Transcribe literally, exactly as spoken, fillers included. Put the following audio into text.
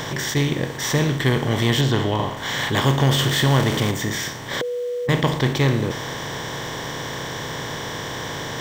c'est celle qu'on vient juste de voir, la reconstruction avec indice. N'importe quel